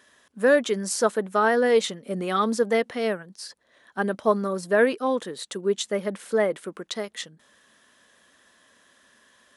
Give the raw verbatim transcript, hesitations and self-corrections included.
Virgins suffered violation in the arms of their parents, and upon those very altars to which they had fled for protection.